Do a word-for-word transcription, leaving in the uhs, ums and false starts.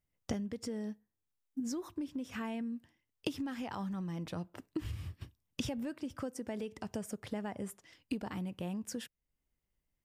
dann bitte sucht mich nicht heim. Ich mache ja auch noch meinen Job. Ich habe wirklich kurz überlegt, ob das so clever ist, über eine Gang zu sprechen.